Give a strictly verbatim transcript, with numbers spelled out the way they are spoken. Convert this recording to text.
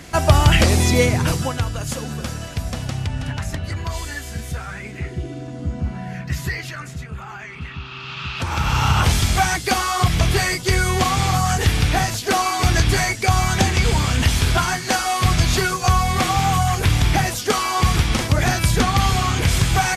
Yeah, well now that's over. I see your motives inside, decisions to hide. Ah, back off, I'll take you on. Headstrong to take on anyone. I know that you are wrong. Headstrong, we're headstrong. Back